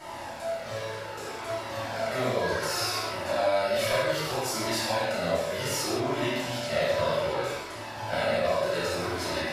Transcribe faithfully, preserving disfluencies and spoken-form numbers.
Gut, äh, ich frage mich trotzdem bis heute noch, wieso liegt nicht Käfer? Eine Warte, der ist